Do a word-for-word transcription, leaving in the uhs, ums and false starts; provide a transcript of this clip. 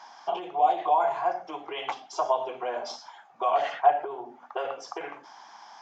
Like why God had to print some of the prayers. God had to, the Spirit